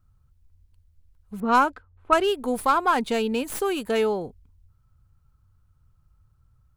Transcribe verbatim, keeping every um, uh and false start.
વાઘ ફરી ગુફામાં જઈને સૂઈ ગયો.